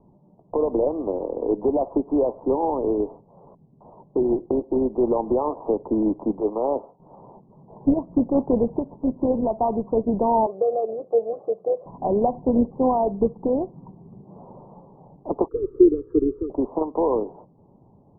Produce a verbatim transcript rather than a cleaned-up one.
problème de la situation et, et, et, et de l'ambiance qui, qui demeure. Fuir plutôt que de s'expliquer de la part du président Ben Ali, pour vous, c'était la solution à adopter? En tout cas, c'est la solution qui s'impose.